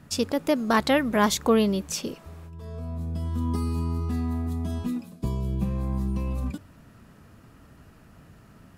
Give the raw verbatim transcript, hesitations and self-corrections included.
সেটাতে butter brush করে নিচ্ছি।